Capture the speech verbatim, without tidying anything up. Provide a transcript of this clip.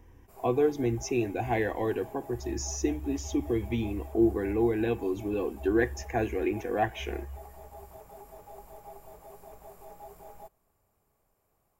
Others maintain the higher-order properties simply supervene over lower levels without direct causal interaction.